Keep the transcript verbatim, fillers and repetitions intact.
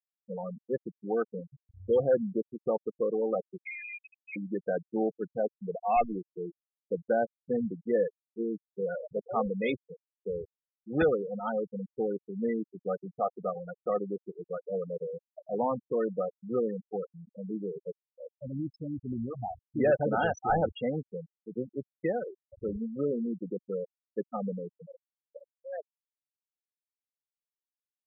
on if it's working, go ahead and get yourself the photoelectric so you get that dual protection. But obviously, the best thing to get is the, the combination. So really an eye-opening story for me, because like we talked about when I started this, it was like, oh, another a long story, but really important. And we were like, and you changed them in your house. Yes, and I, I have changed them. It, it's scary. So you really need to get the, the combination of it.